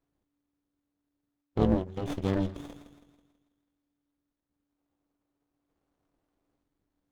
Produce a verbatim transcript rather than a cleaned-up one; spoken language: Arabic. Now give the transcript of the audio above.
حلو ماشي جميل.